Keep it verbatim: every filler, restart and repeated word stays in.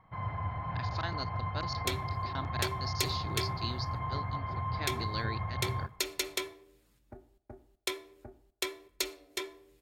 I find that the best way to combat this issue is to use the built-in vocabulary editor.